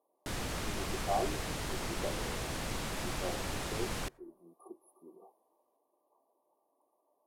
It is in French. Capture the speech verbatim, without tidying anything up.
détail, le détail, le détail, le crépuscule.